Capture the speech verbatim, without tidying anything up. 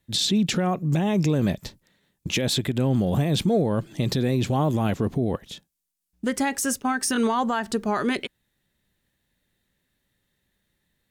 sea trout bag limit. Jessica Domel has more in today's Wildlife Report. The Texas Parks and Wildlife Department